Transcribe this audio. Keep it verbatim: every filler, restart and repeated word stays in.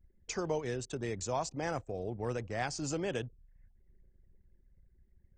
turbo is to the exhaust manifold where the gas is emitted,